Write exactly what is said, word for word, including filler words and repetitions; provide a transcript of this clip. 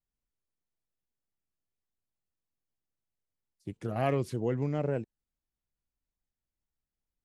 Sí, claro, se vuelve una realidad.